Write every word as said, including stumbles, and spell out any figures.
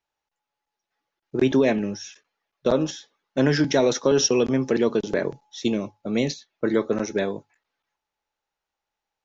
Habituem-nos, doncs, a no jutjar les coses solament per allò que es veu, sinó, a més, per allò que no es veu.